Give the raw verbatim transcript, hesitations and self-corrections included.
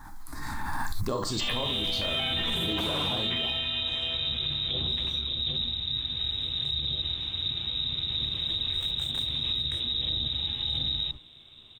Doctor's Con returned with Videomania.